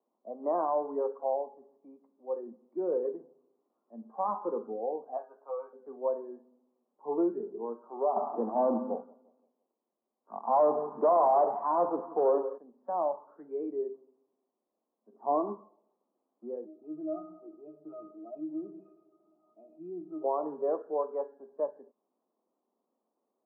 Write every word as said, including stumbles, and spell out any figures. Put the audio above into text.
And now we are called to speak what is good and profitable as opposed to what is polluted or corrupt and harmful. Our God has, of course, himself created the tongue. He has given us the gift of language, and he is the one who therefore gets to set the